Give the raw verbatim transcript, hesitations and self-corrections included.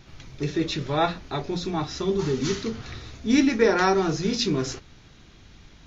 efetivar a consumação do delito e liberaram as vítimas